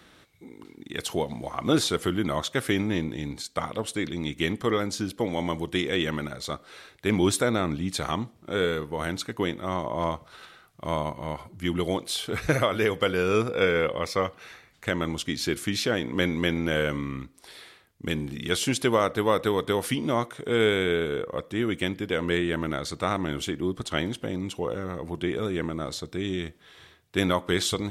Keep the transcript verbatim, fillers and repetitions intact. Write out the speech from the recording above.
Jeg tror, Mohammed selvfølgelig nok skal finde en, en startopstilling igen på et eller andet tidspunkt, hvor man vurderer, jamen altså, det er modstanderen lige til ham, øh, hvor han skal gå ind og, og, og, og virvle rundt og lave ballade, øh, og så kan man måske sætte Fischer ind, men, men, øh, men jeg synes, det var, det var, det var, det var fint nok, øh, og det er jo igen det der med, jamen altså, der har man jo set ude på træningsbanen, tror jeg, og vurderet, jamen altså, det, det er nok bedst sådan